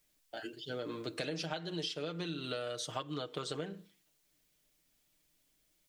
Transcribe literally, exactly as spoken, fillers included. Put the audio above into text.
انت شباب ما بتكلمش حد من الشباب ال- صحابنا بتوع زمان؟